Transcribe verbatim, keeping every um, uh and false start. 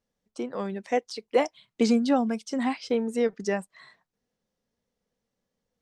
Din oyunu Patrick'le birinci olmak için her şeyimizi yapacağız.